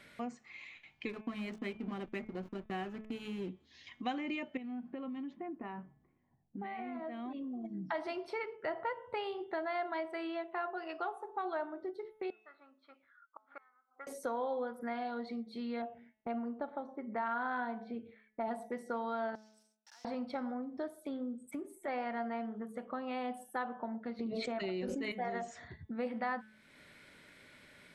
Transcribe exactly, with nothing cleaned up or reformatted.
que eu conheço aí, que mora perto da sua casa, que valeria a pena pelo menos tentar, né? É, então, assim, a gente até tenta, né? Mas aí acaba, igual você falou, é muito difícil a gente confiar nas pessoas, né? Hoje em dia é muita falsidade, é, as pessoas, a gente é muito assim, sincera, né? Você conhece, sabe como que a gente eu é sei, muito eu sincera, sei verdade.